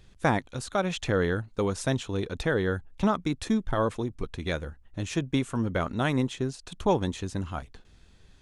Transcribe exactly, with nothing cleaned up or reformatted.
In fact, a Scottish Terrier, though essentially a terrier, cannot be too powerfully put together, and should be from about nine inches to twelve inches in height.